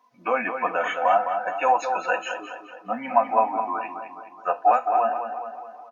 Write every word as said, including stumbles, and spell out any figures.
Долли подошла, хотела сказать что-то, но не могла выговорить, заплакала